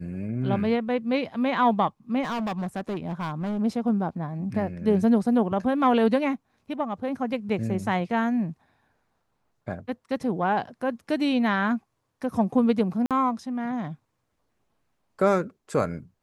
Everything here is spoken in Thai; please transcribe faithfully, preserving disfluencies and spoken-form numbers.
อืเราไม่ได้มไม่ไม่ไม่เอาแบบไม่เอาแบบหมดสติอะค่ะไม่ไม่ใช่คนแบบนั้นอืก็ดื่มสนุกมสนุกแล้วเพื่อนเมาเร็วด้วยไงที่บอกกับเพื่อนเขาเด็กๆใอืมสๆกันก็ครับก็ถือว่าก็ก็ดีนะก็ของคุณไปดื่มข้างนอกใช่ไหมก็ส่วน